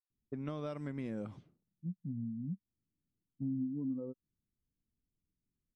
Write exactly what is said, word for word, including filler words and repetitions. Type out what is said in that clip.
No darme miedo. Ujú. Y bueno, la verdad,